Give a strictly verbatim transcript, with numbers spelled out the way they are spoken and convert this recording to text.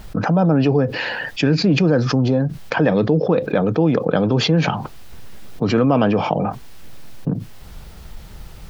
他慢慢的就会觉得自己就在这中间，他两个都会，两个都有，两个都欣赏，我觉得慢慢就好了。嗯，